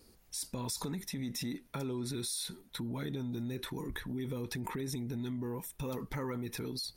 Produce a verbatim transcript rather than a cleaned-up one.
Sparse connectivity allows us to widen the network without increasing the number of par parameters.